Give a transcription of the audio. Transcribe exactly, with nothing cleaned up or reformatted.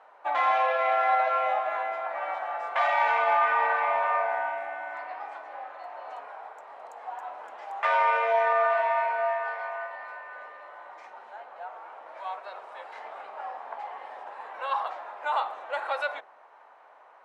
Guarda lo film. No, no, la cosa più